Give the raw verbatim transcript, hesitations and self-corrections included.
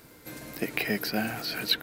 It kicks ass. It's